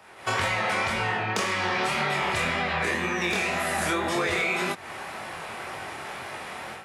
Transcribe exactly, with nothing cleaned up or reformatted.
Beneath the waves.